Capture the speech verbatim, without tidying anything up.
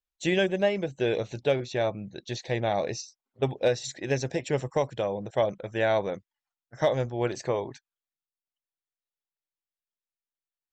Do you know the name of the of the Dope album that just came out? It's the uh, it's just- there's a picture of a crocodile on the front of the album. I can't remember what it's called.